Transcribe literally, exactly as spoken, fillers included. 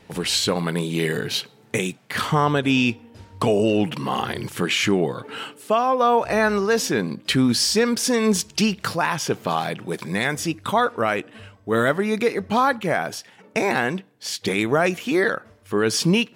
over so many years. A comedy goldmine for sure. Follow and listen to Simpsons Declassified with Nancy Cartwright wherever you get your podcasts. And stay right here for a sneak